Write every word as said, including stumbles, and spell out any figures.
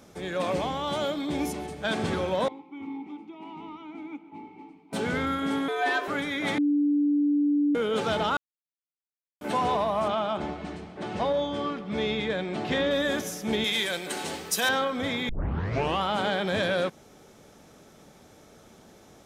Your arms and you'll open the door to every that I for. Hold me and kiss me and tell me why never.